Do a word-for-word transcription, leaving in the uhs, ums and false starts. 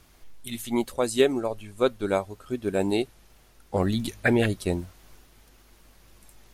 Il finit troisième lors du vote de la recrue de l'année en Ligue américaine.